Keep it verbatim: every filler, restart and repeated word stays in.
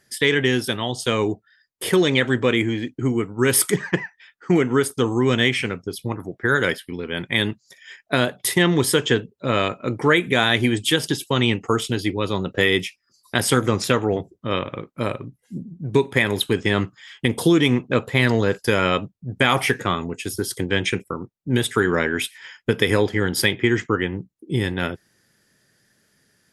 state it is, and also killing everybody who who would risk who would risk the ruination of this wonderful paradise we live in. And uh, Tim was such a uh, a great guy. He was just as funny in person as he was on the page. I served on several uh, uh, book panels with him, including a panel at uh, BoucherCon, which is this convention for mystery writers that they held here in Saint Petersburg in in uh,